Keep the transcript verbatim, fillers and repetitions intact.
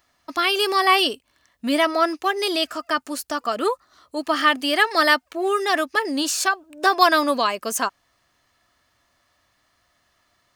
तपाईँले मलाई मेरा मनपर्ने लेखकका पुस्तकहरू उपहार दिएर मलाई पूर्ण रूपमा निशब्द बनाउनुभएको छ!